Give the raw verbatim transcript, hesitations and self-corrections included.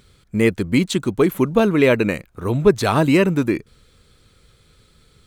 நேத்து பீச்சுக்கு போய் ஃபுட்பால் விளையாடுனேன். ரொம்ப ஜாலியா இருந்தது.